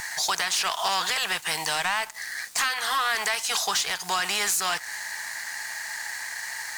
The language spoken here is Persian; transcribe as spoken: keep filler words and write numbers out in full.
خودش را عاقل بپندارد، تنها اندکی خوش اقبالی ذات